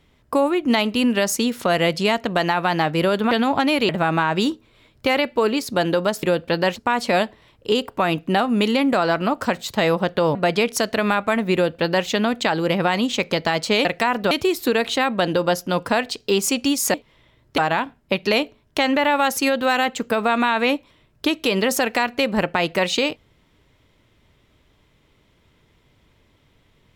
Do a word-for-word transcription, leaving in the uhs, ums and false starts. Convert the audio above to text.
Covid nineteen રસી ફરજિયાત બનાવવાના વિરોધમાં અને રેડવામાં આવી ત્યારે પોલીસ બંદોબસ્ત વિરોધ પ્રદર્શન પાછળ એક પોઈન્ટ નવ મિલિયન ડોલરનો ખર્ચ થયો હતો. બજેટ સત્રમાં પણ વિરોધ પ્રદર્શનો ચાલુ રહેવાની શક્યતા છે. સરકાર દ્વારા તેથી સુરક્ષા બંદોબસ્તનો ખર્ચ એસીટી દ્વારા એટલે કેનબેરાવાસીઓ દ્વારા ચૂકવવામાં આવે કે કેન્દ્ર સરકાર તે ભરપાઈ કરશે